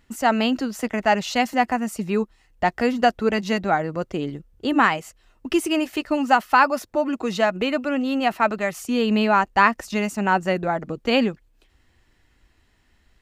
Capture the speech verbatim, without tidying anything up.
pronunciamento do secretário-chefe da Casa Civil da candidatura de Eduardo Botelho. E mais, o que significam os afagos públicos de Abílio Brunini e a Fábio Garcia em meio a ataques direcionados a Eduardo Botelho?